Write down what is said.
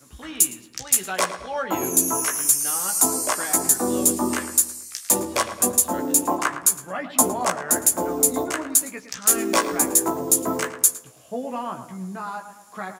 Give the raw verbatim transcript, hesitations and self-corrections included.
Please, please, I implore you, do not crack your glow stick until you've been instructed. Right you are, Eric. You know, even when you think it's time to crack your glow stick, hold on. Do not crack